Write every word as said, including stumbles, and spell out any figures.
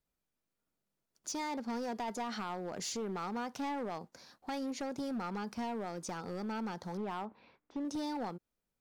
亲爱的朋友，大家好，我是毛妈 Carol， 欢迎收听毛妈 Carol 讲鹅妈妈童谣。今天我们